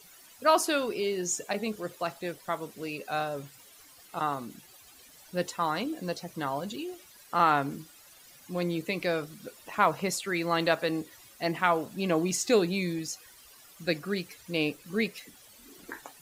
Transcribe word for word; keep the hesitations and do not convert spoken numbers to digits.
It also is, I think, reflective probably of um, the time and the technology. Um, when you think of how history lined up and, and how, you know, we still use the Greek name, Greek